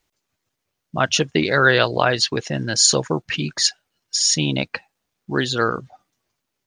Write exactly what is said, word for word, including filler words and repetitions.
Much of the area lies within the Silver Peaks Scenic Reserve.